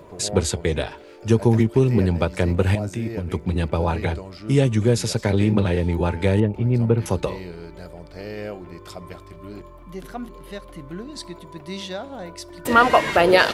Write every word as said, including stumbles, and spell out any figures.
bersepeda. Jokowi pun menyempatkan berhenti untuk menyapa warga. Ia juga sesekali melayani warga yang ingin berfoto. Mam, kok banyak